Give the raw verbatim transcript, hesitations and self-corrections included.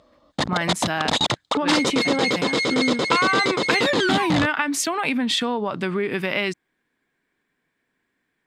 mindset. What made you feel like that? Mm. Um, I don't know, you know, I'm still not even sure what the root of it is.